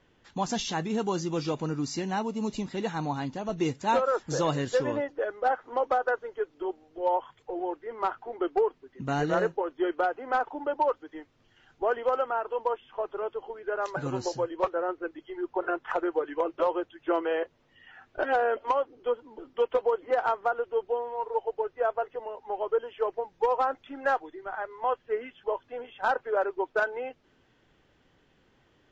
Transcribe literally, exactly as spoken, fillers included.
ما اصلا شبیه بازی با ژاپن و روسیه نبودیم و تیم خیلی هماهنگتر و بهتر ظاهر شد. ببینید وقت ما بعد از اینکه دو باخت آوردیم محکوم به برد بودیم. بله. برای بازی‌های بعدی محکوم به برد بودیم. والیبال مردم باش خاطرات خوبی دارن، مردم با والیبال دارن زندگی میکنن، تب والیبال داغ تو جامعه. ما دو, دو تا بازی اول و دوم رو خب بازی اول که مقابل ژاپن واقعا تیم نبودیم، ما سه هیچ باختیم، هیچ حرفی برای گفتن نیست.